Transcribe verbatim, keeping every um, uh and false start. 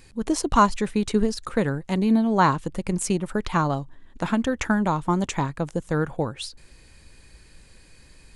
With this apostrophe to his critter ending in a laugh at the conceit of her tallow, the hunter turned off on the track of the third horse.